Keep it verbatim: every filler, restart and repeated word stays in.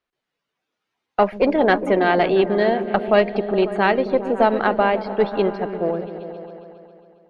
Auf internationaler Ebene erfolgt die polizeiliche Zusammenarbeit durch Interpol.